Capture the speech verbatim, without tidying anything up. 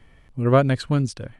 What about next Wednesday?